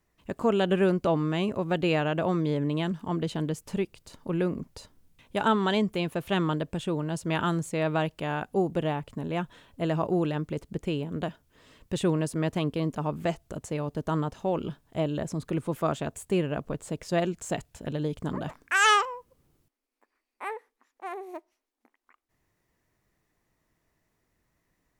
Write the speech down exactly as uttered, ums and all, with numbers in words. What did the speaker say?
Jag kollade runt om mig och värderade omgivningen om det kändes tryggt och lugnt. Jag ammar inte inför främmande personer som jag anser verkar oberäkneliga eller har olämpligt beteende. Personer som jag tänker inte har vett att se åt ett annat håll eller som skulle få för sig att stirra på ett sexuellt sätt eller liknande.